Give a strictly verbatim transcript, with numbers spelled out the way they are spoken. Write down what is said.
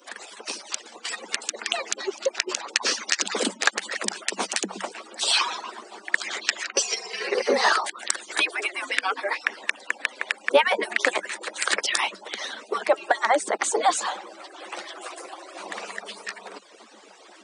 Damn it, no, we can't. It's alright. Look at my sexiness.